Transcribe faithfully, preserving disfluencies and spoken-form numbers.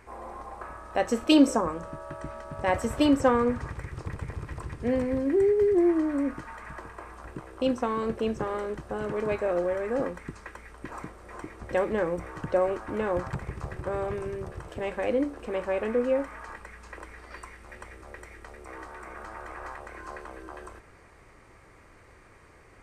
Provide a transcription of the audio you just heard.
That's his theme song. That's his theme song. Mm-hmm. Theme song, theme song. Uh, where do I go? Where do I go? Don't know. Don't know. Um, can I hide in? Can I hide under here?